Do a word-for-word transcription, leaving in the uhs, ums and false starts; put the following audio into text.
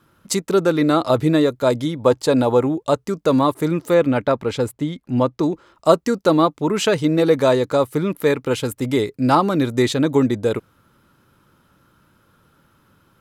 ಚಿತ್ರದಲ್ಲಿನ ಅಭಿನಯಕ್ಕಾಗಿ ಬಚ್ಚನ್ ಅವರು ಅತ್ಯುತ್ತಮ ಫಿಲ್ಮ್ಫೇರ್ ನಟ ಪ್ರಶಸ್ತಿ ಮತ್ತು ಅತ್ಯುತ್ತಮ ಪುರುಷ ಹಿನ್ನೆಲೆ ಗಾಯಕ ಫಿಲ್ಮ್ಫೇರ್ ಪ್ರಶಸ್ತಿಗೆ ನಾಮನಿರ್ದೇಶನಗೊಂಡಿದ್ದರು.